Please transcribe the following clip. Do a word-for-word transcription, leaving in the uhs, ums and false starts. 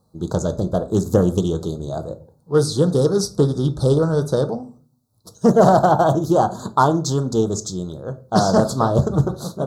because I think that is very video gamey of it. Was Jim Davis, did he pay you under the table? Yeah, I'm Jim Davis Junior Uh, that's my...